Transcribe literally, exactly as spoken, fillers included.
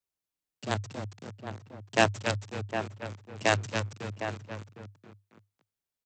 quatre, quatre, quatre, quatre, quatre, quatre, quatre, quatre, quatre, quatre, quatre,